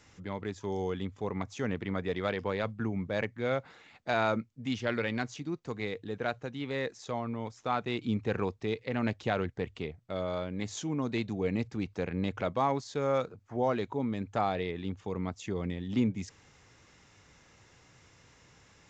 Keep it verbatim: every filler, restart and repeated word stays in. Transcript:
abbiamo preso l'informazione prima di arrivare poi a Bloomberg, eh, dice allora innanzitutto che le trattative sono state interrotte e non è chiaro il perché. Uh, nessuno dei due, né Twitter né Clubhouse, vuole commentare l'informazione, l'indiscrezione